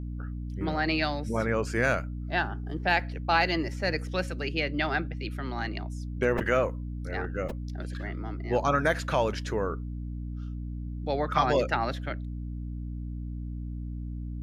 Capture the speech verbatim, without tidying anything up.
millennials. Know, millennials, yeah. Yeah. In fact, Biden said explicitly he had no empathy for millennials. There we go. There yeah. we go. That was a great moment. Yeah. Well, on our next college tour. Well, we're calling Kamala, it college tour.